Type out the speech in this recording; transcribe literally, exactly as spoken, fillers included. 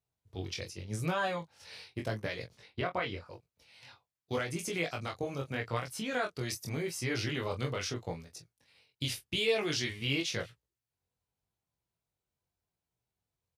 получать я не знаю и так далее. Я поехал. У родителей однокомнатная квартира, то есть мы все жили в одной большой комнате. И в первый же вечер